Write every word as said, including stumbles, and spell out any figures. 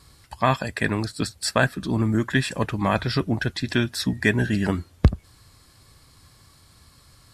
Spracherkennung ist es zweifelsohne möglich, automatische Untertitel zu generieren.